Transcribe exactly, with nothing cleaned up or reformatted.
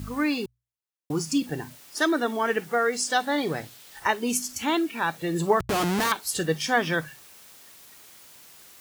Greed was deep enough. Some of them wanted to bury stuff anyway. At least ten captains worked on maps to the treasure